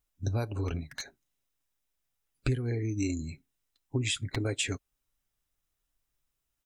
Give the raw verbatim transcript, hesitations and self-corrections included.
Два дворника. Первое видение. Уличный кабачок.